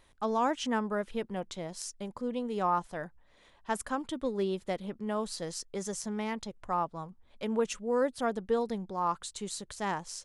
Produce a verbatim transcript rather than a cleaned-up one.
A large number of hypnotists, including the author, has come to believe that hypnosis is a semantic problem in which words are the building blocks to success.